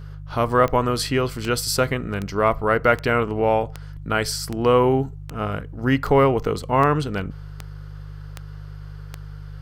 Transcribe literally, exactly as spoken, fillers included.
hover up on those heels for just a second, and then drop right back down to the wall. Nice slow uh, recoil with those arms, and then